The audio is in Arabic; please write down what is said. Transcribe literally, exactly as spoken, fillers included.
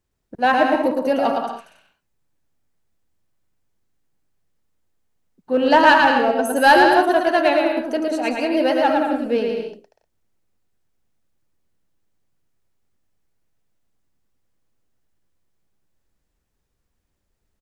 لا، احب الكوكتيل اكتر. كلها حلوه، بس بقالهم فتره كده بيعملوا كوكتيل مش عاجبني، بقيت اعمله في البيت.